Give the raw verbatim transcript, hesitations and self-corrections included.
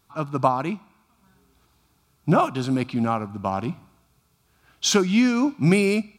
of the body? No, it doesn't make you not of the body. So you, me,